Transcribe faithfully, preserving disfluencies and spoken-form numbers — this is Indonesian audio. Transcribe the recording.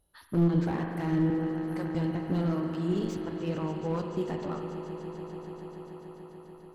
memanfaatkan kekayaan teknologi seperti robotik atau